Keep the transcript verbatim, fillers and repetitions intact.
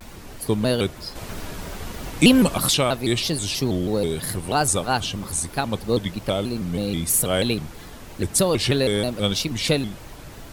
זאת אומרת, אם עכשיו יש איזשהו חברה זרה שמחזיקה מטבעות דיגיטליים ישראלים, לצורך של אנשים של